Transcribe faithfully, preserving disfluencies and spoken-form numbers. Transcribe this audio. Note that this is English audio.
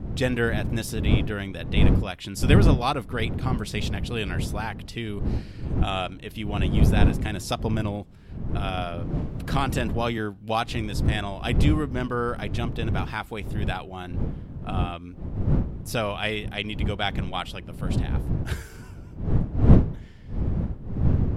gender, ethnicity during that data collection. So there was a lot of great conversation actually in our Slack too. Um, if you want to use that as kind of supplemental uh, content while you're watching this panel. I do remember I jumped in about halfway through that one. Um, so I, I need to go back and watch like the first half.